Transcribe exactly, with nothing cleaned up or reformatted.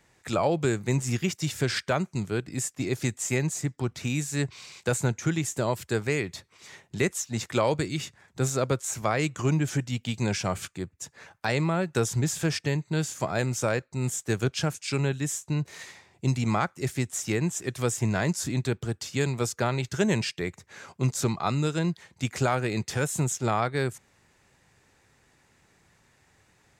glaube, wenn sie richtig verstanden wird, ist die Effizienzhypothese das Natürlichste auf der Welt. Letztlich glaube ich, dass es aber zwei Gründe für die Gegnerschaft gibt. Einmal das Missverständnis, vor allem seitens der Wirtschaftsjournalisten, in die Markteffizienz etwas hinein zu interpretieren, was gar nicht drinnen steckt. Und zum anderen die klare Interessenslage